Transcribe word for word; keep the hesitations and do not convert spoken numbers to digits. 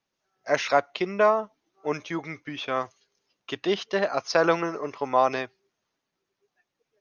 Er schreibt Kinder- und Jugendbücher, Gedichte, Erzählungen und Romane.